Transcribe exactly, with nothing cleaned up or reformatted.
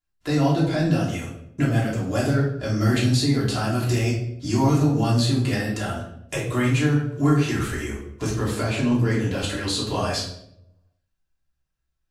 They all depend on you. No matter the weather, emergency, or time of day, you're the ones who get it done. At Grainger, we're here for you with professional-grade industrial supplies.